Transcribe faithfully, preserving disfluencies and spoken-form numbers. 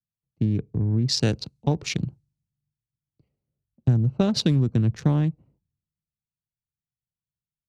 the reset option. And the first thing we're going to try